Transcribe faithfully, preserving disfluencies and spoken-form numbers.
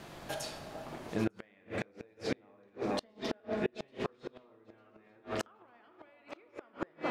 in the band because they, you know, they change personnel every now and then. All right, I'm ready to hear something.